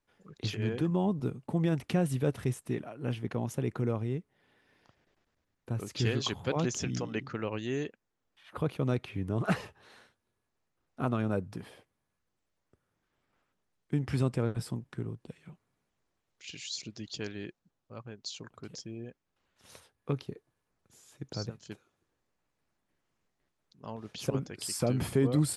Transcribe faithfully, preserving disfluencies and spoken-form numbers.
Et je me Ok, demande combien de cases il va te rester là. Là, je vais commencer à les colorier parce ok, que je je vais pas te crois laisser le temps de les qu'il, colorier. je crois qu'il y en a qu'une, hein. Ah non, il y en a deux. Une plus intéressante que l'autre d'ailleurs. Je vais juste le décaler. Arrête sur le Ok, côté. ok, c'est pas Ça me fait... bête. Non, le pion Ça, me- attaque avec ça deux me fait fois. douze,